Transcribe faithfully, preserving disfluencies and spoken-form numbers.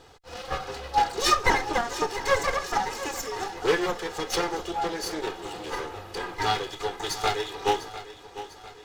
Quello che facciamo tutte le sere qui, tentare di conquistare il mondo.